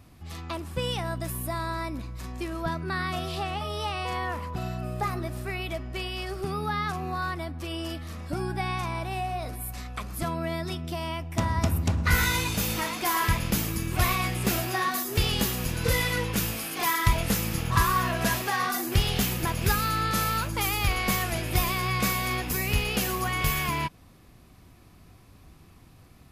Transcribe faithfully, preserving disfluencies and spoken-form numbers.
and feel the sun throughout my hair. Finally free to be who I wanna be. Who that is, I don't really care, 'cause I have got friends who love me. Blue skies are above me. My long hair is everywhere.